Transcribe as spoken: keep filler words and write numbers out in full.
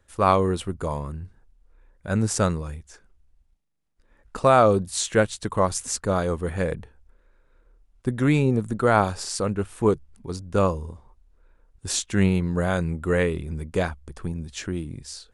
Flowers were gone, and the sunlight. Clouds stretched across the sky overhead. The green of the grass underfoot was dull. The stream ran gray in the gap between the trees.